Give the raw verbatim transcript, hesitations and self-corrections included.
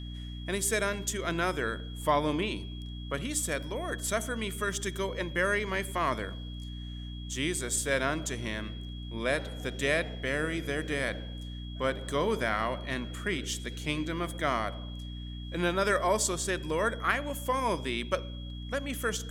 And he said unto another, Follow me. But he said, Lord, suffer me first to go and bury my father. Jesus said unto him, Let the dead bury their dead, but go thou and preach the kingdom of God. And another also said, Lord, I will follow thee, but let me first